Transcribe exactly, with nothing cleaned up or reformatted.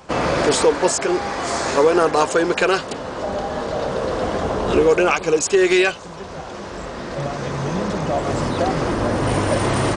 كستو بسكن روينا ضعفي مكانه أنا قاعدين على كل إسكيجية